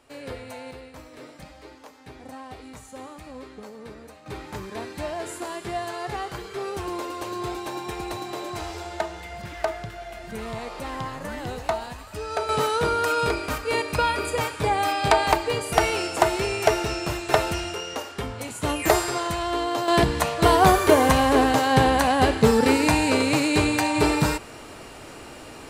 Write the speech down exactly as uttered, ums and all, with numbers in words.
Ra iso ngukur kurang kesadaranku. Kekarepanku yen pancen dadi siji iso kumat lambat turi.